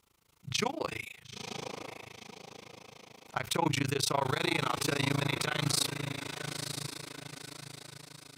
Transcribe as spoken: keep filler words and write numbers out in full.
joy. I've told you this already, and I'll tell you many times.